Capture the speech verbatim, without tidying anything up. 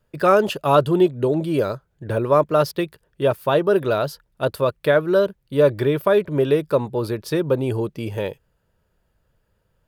अधिकांश आधुनिक डोंगियाँ ढलवां प्लास्टिक या फ़ाइबरग्लास अथवा केवलर या ग्रेफ़ाइट मिले कंपोज़िट से बनी होती हैं।